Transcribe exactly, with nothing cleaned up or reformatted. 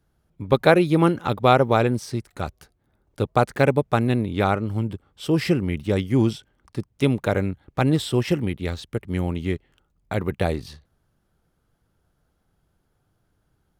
بہٕ کَرٕ یِمن اخبار والٮ۪ن سۭتۍ کَتھ تہٕ پَتہٕ کَرٕ بہٕ پننٮ۪ن یارن ہُنٛد سوشل میٖڈیا یوٗز تہٕ تِم کَرن پننِس سوشل میٖڈیاہس پٮ۪ٹھ میون یہِ اٮ۪ڈوَٹایز۔